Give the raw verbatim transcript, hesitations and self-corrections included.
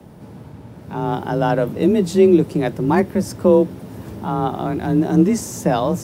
Uh, a lot of imaging, looking at the microscope uh, on, on, on these cells.